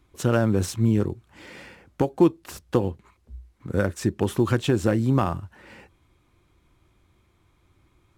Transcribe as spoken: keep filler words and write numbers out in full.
celém vesmíru. Pokud to, jak si posluchače zajímá,